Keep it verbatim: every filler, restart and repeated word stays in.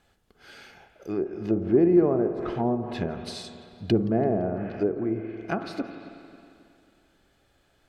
The video and its contents demand that we ask the